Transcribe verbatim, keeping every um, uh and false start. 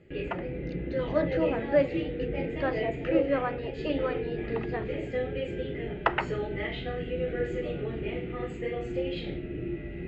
De retour en Belgique, il passa plusieurs années éloigné des Alpes.